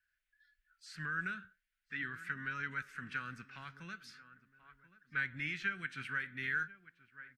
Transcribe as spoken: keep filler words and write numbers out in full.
Smyrna, that you were familiar with from John's Apocalypse. Magnesia, which is right near